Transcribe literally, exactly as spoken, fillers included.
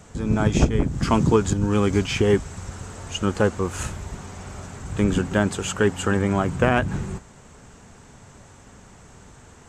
In nice shape, trunk lid's in really good shape. There's no type of things or dents or scrapes or anything like that.